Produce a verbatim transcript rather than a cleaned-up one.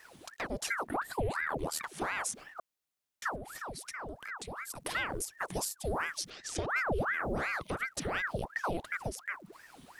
Cats of his stories, so every time he played with his